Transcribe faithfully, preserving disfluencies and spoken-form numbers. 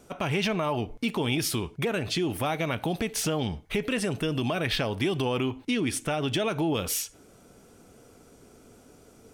etapa regional e, com isso, garantiu vaga na competição, representando Marechal Deodoro e o estado de Alagoas.